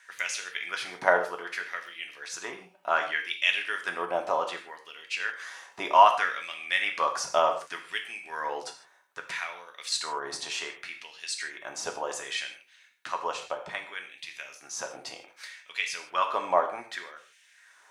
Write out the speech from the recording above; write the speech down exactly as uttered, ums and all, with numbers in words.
professor of English and Comparative Literature at Harvard University. Uh, you're the editor of the Norton Anthology of World Literature, the author, among many books, of The Written World, The Power of Stories to Shape People, History, and Civilization, published by Penguin in two thousand seventeen. Okay, so welcome, Martin, to our